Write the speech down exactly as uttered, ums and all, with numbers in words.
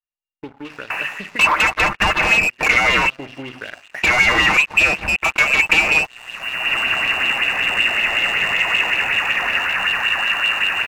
Pupusa. Pupusa.